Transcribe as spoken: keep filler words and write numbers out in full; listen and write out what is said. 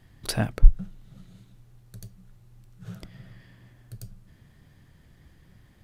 tap.